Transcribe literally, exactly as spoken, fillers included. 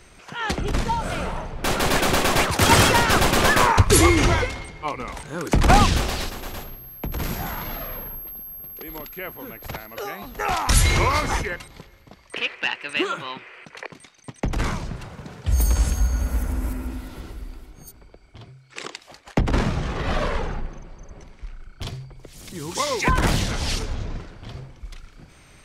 Oh no. That was oh. Be more careful next time, okay? Oh shit! Kickback available. You Whoa. Shit!